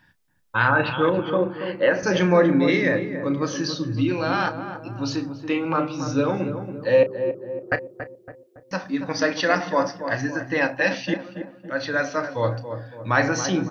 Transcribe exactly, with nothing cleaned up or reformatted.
Ah, show, show. Essa de uma hora e meia, quando você subir lá, você tem uma visão e consegue tirar fotos. Às vezes tem até fio para tirar essa foto. Mas assim,